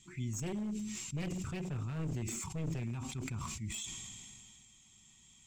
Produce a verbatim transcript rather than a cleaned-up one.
Cuisez, Ned prépara des fruits de l'Artocarpus.